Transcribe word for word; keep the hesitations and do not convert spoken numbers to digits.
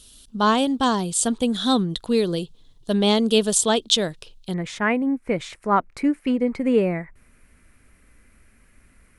By and by, something hummed queerly. The man gave a slight jerk, and a shining fish flopped two feet into the air.